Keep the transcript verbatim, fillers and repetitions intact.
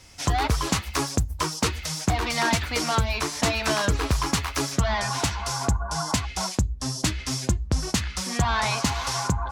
Every night with my famous friends. Nice.